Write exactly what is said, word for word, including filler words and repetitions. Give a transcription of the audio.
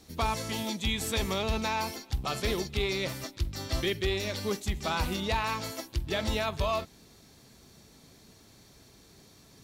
Pra fim de semana fazer o quê? Beber, curtir, farriar. E a minha avó